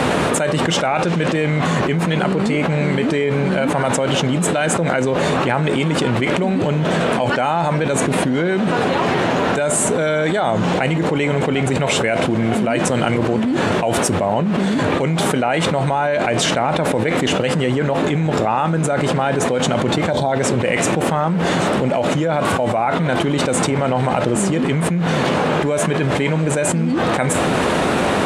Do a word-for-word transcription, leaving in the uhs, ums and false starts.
gleichzeitig gestartet mit dem Impfen in Apotheken, mit den äh, pharmazeutischen Dienstleistungen. Also die haben eine ähnliche Entwicklung und auch da haben wir das Gefühl, dass äh, ja, einige Kolleginnen und Kollegen sich noch schwer tun, vielleicht so ein Angebot mhm. aufzubauen. Mhm. Und vielleicht nochmal als Starter vorweg, wir sprechen ja hier noch im Rahmen, sage ich mal, des Deutschen Apothekertages und der Expo-Pharm. Und auch hier hat Frau Waken natürlich das Thema nochmal adressiert, Impfen. Du hast mit im Plenum gesessen, mhm. kannst